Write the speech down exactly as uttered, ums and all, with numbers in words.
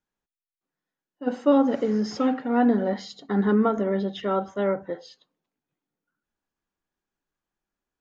Her father is a psychoanalyst and her mother is a child therapist.